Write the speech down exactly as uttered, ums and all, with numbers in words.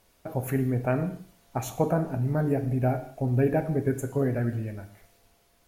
Honelako filmetan, askotan animaliak dira kondairak betetzeko erabilienak.